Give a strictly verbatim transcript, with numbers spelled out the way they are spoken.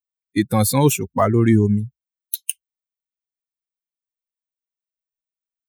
Ìtànṣán òṣùpá lórí omi